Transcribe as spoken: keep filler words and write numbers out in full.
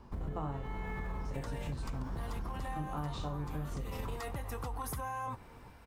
Abide, said Sir Tristram, and I shall redress it.